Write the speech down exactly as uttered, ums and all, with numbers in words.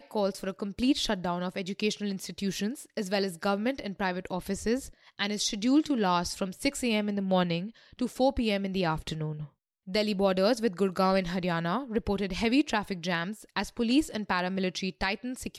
calls for a complete shutdown of educational institutions as well as government and private offices and is scheduled to last from six a.m. in the morning to four p.m. in the afternoon. Delhi borders with Gurgaon in Haryana reported heavy traffic jams as police and paramilitary tightened security